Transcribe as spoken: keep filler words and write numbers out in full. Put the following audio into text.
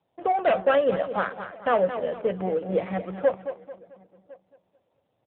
中的翻译的话，那我觉得这部也还不错。